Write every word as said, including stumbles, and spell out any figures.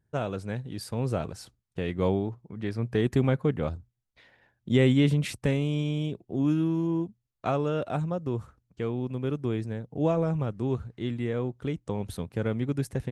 alas, né? Isso são os alas. Que é igual o o Jason Tatum e o Michael Jordan. E aí a gente tem o ala armador, que é o número dois, né? O ala armador, ele é o Klay Thompson, que era amigo do Stephen